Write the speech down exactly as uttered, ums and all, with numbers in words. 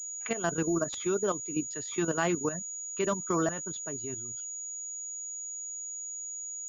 la regulació de la utilització de l'aigua, que era un problema pels pagesos.